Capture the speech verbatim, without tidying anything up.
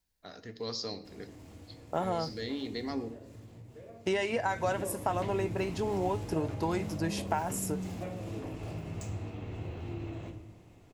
a tripulação, entendeu? É um negócio Aham. bem, bem maluco. E aí, agora você falando, eu lembrei de um outro doido do espaço